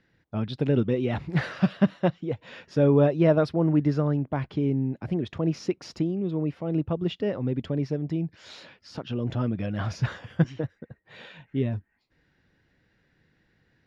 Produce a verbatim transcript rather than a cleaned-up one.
Oh, just a little bit, yeah. yeah. So, uh, yeah, that's one we designed back in, I think it was twenty sixteen was when we finally published it, or maybe twenty seventeen. Such a long time ago now. So. yeah.